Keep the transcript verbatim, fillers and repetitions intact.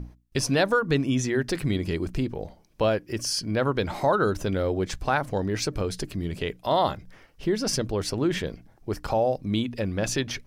It's never been easier to communicate with people, but it's never been harder to know which platform you're supposed to communicate on. Here's a simpler solution. With call, meet, and message